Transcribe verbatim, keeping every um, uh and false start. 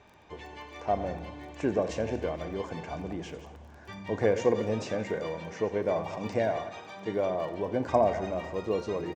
他们制造潜水表呢有很长的历史了。OK， 说了半天潜水，我们说回到航天啊，这个我跟康老师呢合作做了一